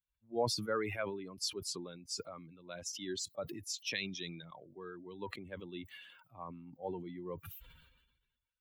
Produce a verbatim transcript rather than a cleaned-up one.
was very heavily on Switzerland um, in the last years, but it's changing now. We're we're looking heavily um, all over Europe.